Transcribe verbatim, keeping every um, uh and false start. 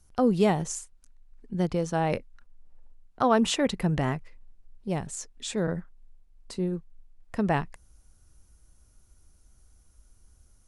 Oh, yes. That is, I... Oh, I'm sure to come back. Yes, sure. To come back.